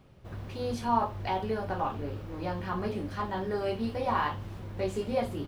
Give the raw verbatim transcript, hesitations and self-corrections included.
พี่ชอบแอดเรื่องตลอดเลยหนูยังทำไม่ถึงขั้นนั้นเลยพี่ก็อย่าไปซีเรียสสิ